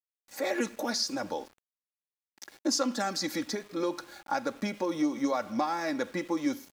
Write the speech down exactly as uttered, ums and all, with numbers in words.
Very questionable. And sometimes if you take a look at the people you, you admire and the people you